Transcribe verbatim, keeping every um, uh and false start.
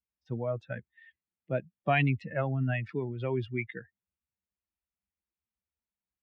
the wild type. But binding to L one ninety-four was always weaker.